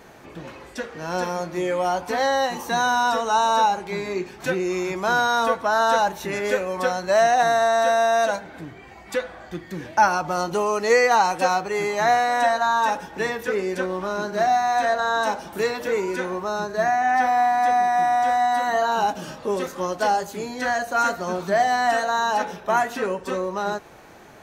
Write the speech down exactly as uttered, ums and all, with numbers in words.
Não deu atenção, larguei de mão, partiu bandeira. Abandonei a Gabriela, prefiro Mandela, prefiro Mandela. Os contatinhos, essa donzela, partiu pro Mandela.